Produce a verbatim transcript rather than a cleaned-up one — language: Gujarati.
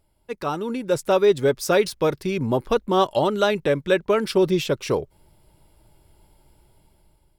તમે કાનૂની દસ્તાવેજ વેબસાઇટ્સ પરથી મફતમાં ઓનલાઇન ટેમ્પલેટ પણ શોધી શકશો.